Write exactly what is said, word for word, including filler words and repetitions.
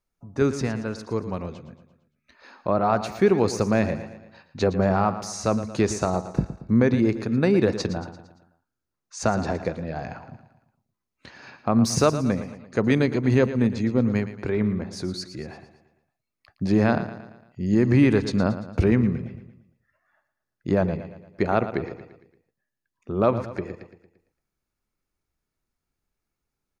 दिल से अंडरस्कोर मनोज में। और आज फिर वो समय है जब मैं आप सबके साथ मेरी एक नई रचना साझा करने आया हूं। हम सब ने कभी न कभी अपने जीवन में प्रेम महसूस किया है। जी हाँ, ये भी रचना प्रेम में यानी प्यार पे है, लव पे है।